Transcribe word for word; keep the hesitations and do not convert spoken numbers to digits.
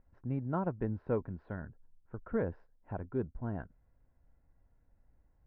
need not have been so concerned, for Chris had a good plan.